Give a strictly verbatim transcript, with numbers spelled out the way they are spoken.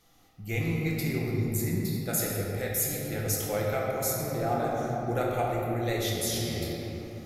Gängige Theorien sind, dass er für Pepsi, Perestroika, Postmoderne oder Public Relations steht.